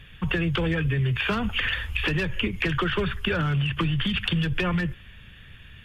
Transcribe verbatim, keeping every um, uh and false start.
territorial des médecins, c'est-à-dire quelque chose, un dispositif qui ne permet